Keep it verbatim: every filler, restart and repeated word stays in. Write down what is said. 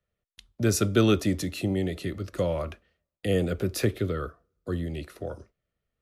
this ability to communicate with God in a particular or unique form.